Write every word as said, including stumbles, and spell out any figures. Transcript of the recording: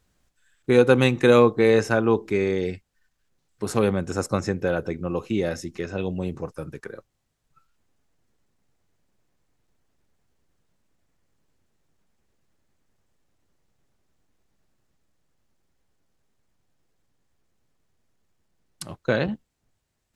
Que yo también creo que es algo que, pues obviamente estás consciente de la tecnología, así que es algo muy importante, creo. Ok.